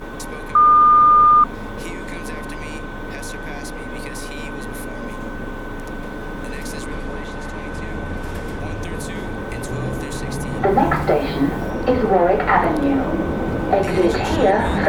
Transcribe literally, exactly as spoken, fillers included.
He who comes after me has surpassed me because he was before me. The next is Revelations twenty-two, one through two, and twelve through sixteen. The next station is Warwick Avenue. Exit here